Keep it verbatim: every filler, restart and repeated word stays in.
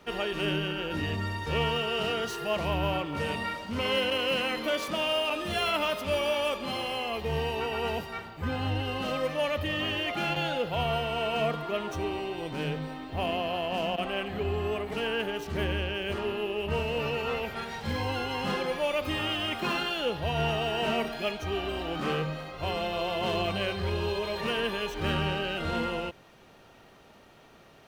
Hij lenig, is veranderd, merkt de slaan je het wat nago. Jur wordt ik hard gaan tjome, aan en jur vres keno. Jur wordt ik hard gaan tjome, aan en jur vres keno.